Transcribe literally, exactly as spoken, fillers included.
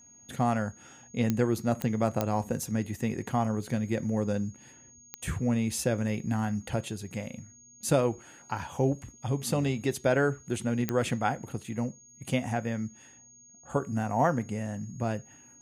Connor, and there was nothing about that offense that made you think that Connor was going to get more than twenty-seven, eight, nine touches a game. So I hope I hope Sony gets better. There's no need to rush him back because you don't you can't have him hurting that arm again. But